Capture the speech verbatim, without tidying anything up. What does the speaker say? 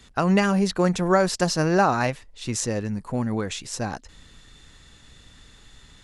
"Oh, now he's going to roast us alive," she said in the corner where she sat.